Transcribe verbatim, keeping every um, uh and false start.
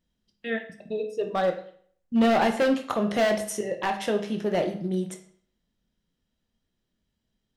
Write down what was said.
Stereotypes, but no, I think compared to actual people that eat meat,